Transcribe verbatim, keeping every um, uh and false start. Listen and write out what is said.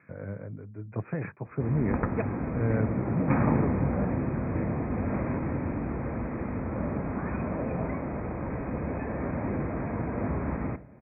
Uh, dat vergt toch veel meer. Ja. Uh,